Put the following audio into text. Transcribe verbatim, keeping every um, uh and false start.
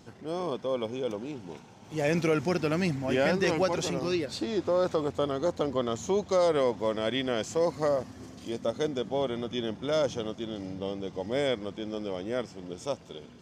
No, todos los días lo mismo. Y adentro del puerto lo mismo, hay gente de cuatro o cinco días. Sí, todos estos que están acá están con azúcar o con harina de soja. Y esta gente pobre no tienen playa, no tienen dónde comer, no tienen dónde bañarse, un desastre.